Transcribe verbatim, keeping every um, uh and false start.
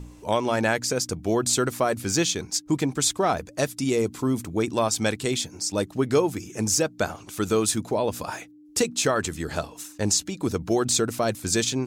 Online access to board-certified physicians who can prescribe F D A-approved weight loss medications like Wegovy and Zepbound for those who qualify. Take charge of your health and speak with a board-certified physician